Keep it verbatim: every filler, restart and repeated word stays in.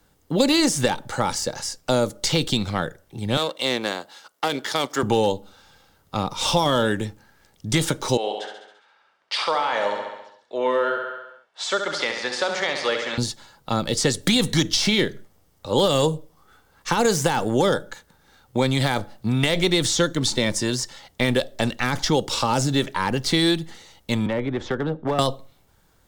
what is that process of taking heart, you know, in a uncomfortable, uh, hard, difficult trial or circumstances? In some translations, um, it says, be of good cheer. Hello? How does that work when you have negative circumstances and an actual positive attitude in negative circumstances? Well,